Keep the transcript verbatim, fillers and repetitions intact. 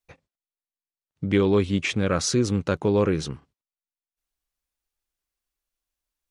Біологічний расизм та колоризм.